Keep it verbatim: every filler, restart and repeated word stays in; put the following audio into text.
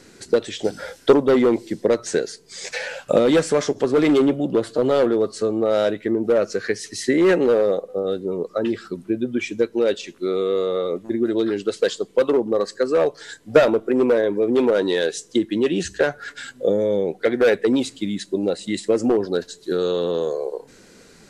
достаточно трудоемкий процесс. Я, с вашего позволения, не буду останавливаться на рекомендациях эс си си эн. О них предыдущий докладчик Григорий Владимирович достаточно подробно рассказал. Да, мы принимаем во внимание степень риска. Когда это низкий риск, у нас есть возможность